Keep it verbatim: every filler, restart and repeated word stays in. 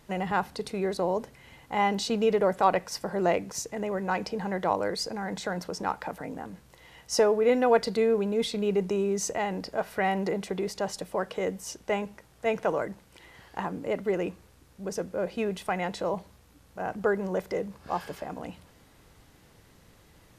and a half to two years old, and she needed orthotics for her legs, and they were nineteen hundred dollars, and our insurance was not covering them. So we didn't know what to do. We knew she needed these, and a friend introduced us to four kids. Thank, thank the Lord. Um, it really was a, a huge financial uh, burden lifted off the family.